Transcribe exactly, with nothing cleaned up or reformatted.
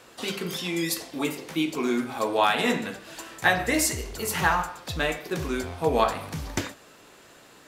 Be confused with the Blue Hawaiian. And this is how to make the Blue Hawaiian.